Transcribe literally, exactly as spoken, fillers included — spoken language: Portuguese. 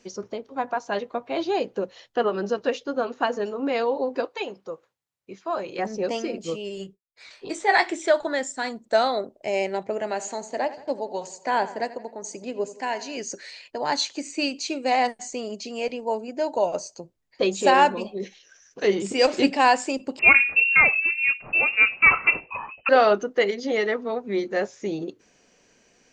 o tempo vai passar de qualquer jeito. Pelo menos eu tô estudando, fazendo o meu, o que eu tento. E foi, e assim eu sigo. Entendi. E será que se eu começar, então, é, na programação, será que eu vou gostar? Será que eu vou conseguir gostar disso? Eu acho que se tiver, assim, dinheiro envolvido, eu gosto. Tem dinheiro sabe? envolvido. Se eu ficar assim, porque Pronto, tem dinheiro envolvido, assim.